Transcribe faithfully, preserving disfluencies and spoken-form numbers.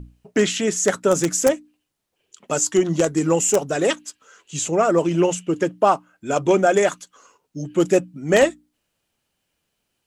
empêcher certains excès parce qu'il y a des lanceurs d'alerte qui sont là. Alors, ils lancent peut-être pas la bonne alerte ou peut-être, mais